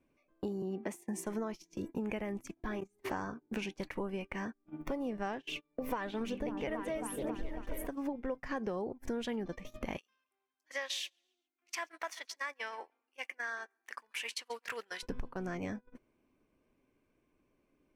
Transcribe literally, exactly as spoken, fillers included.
i bezsensowności ingerencji państwa w życie człowieka, ponieważ uważam, że ta ingerencja jest podstawową blokadą w dążeniu do tych idei. Chociaż chciałabym patrzeć na nią jak na taką przejściową trudność do pokonania.